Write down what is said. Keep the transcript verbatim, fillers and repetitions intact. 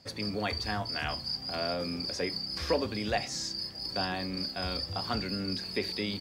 It's been wiped out now, um, I say probably less than uh, one hundred fifty